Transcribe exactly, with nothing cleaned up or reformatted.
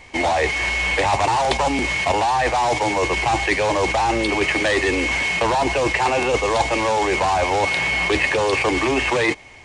White. We have an album, a live album of the Plastic Ono Band, which we made in Toronto, Canada, the Rock and Roll Revival, which goes from Blue Suede